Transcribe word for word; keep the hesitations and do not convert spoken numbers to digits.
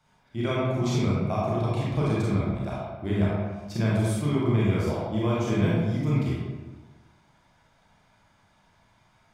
이런 고심은 앞으로 더 깊어질 전망입니다. 왜냐? 지난주 수요금에 이어서 이번 주에는 이 분기